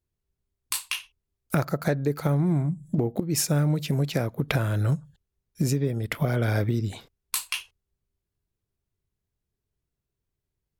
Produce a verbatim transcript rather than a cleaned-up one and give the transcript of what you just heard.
Akakadde kamu bw'okubisaamu kimu kyakutaano ziba emitwalo abiri.